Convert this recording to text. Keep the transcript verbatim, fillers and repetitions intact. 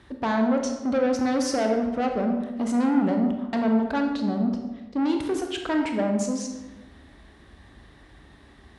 found that there was no solving the problem, as in England and on the continent, the need for such conferences